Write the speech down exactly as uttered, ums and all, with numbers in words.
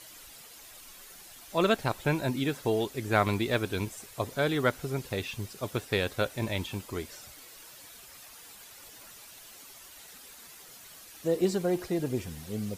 Oliver Taplin and Edith Hall examine the evidence of early representations of the theatre in ancient Greece. There is a very clear division in the